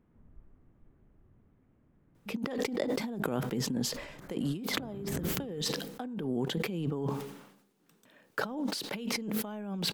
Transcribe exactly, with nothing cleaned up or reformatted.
conducted a telegraph business that utilized the first underwater cable. Colt's patent firearms